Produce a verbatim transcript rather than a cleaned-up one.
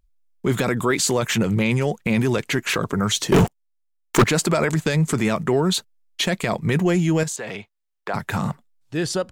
We've got a great selection of manual and electric sharpeners too. For just about everything for the outdoors, check out midway U S A dot com. This up